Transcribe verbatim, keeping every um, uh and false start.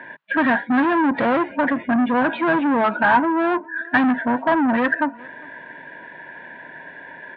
Für das neue Modell wurde von Giorgio Giugiaro eine vollkommen neue Kabine